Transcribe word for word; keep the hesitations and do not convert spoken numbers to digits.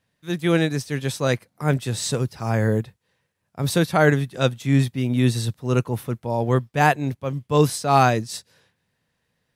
They're doing it is they're just like, I'm just so tired. I'm so tired of, of Jews being used as a political football. We're batting on both sides.